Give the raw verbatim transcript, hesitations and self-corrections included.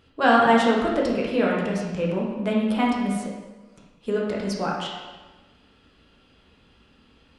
Well, I shall put the ticket here on the dressing table, then you can't miss it. He looked at his watch.